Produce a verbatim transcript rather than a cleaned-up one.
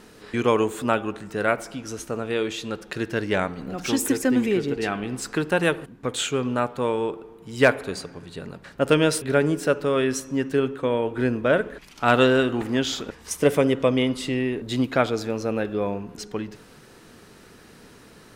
jurorów nagród literackich zastanawiały się nad kryteriami. Nad no wszyscy chcemy wiedzieć. Kryteriami. Więc kryteria patrzyłem na to, jak to jest opowiedziane. Natomiast granica to jest nie tylko Grünberg, ale również strefa niepamięci dziennikarza związanego z polityką.